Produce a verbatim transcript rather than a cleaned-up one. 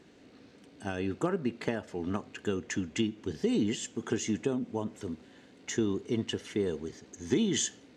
Uh, you've got to be careful not to go too deep with these because you don't want them to interfere with these